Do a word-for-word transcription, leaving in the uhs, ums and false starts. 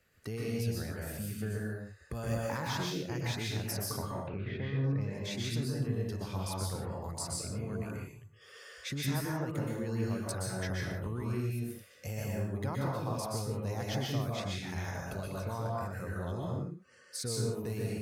days around fever, but Ashley actually had some complications and she was admitted into the hospital on Sunday morning. She was having like a really hard time trying to breathe, and when we got to the hospital, they actually thought she had a blood clot in her lung, so they